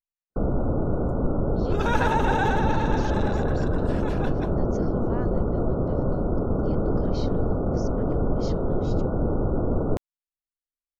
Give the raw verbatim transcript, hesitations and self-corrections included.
nacechowane były pewną nieokreśloną wspaniałomyślnością.